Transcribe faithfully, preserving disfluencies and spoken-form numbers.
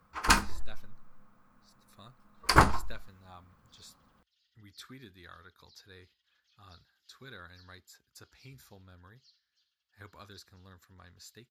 Stefan, Stefan, Stefan um, just retweeted the article today on Twitter and writes, "It's a painful memory. I hope others can learn from my mistake.